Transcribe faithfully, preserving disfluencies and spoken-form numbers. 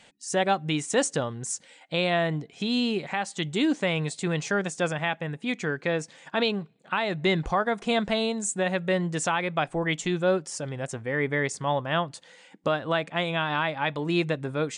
set up these systems, and he has to do things to ensure this doesn't happen in the future. Because, I mean, I have been part of campaigns that have been decided by forty-two votes. I mean, that's a very, very small amount. But, like, I I, I believe that the vote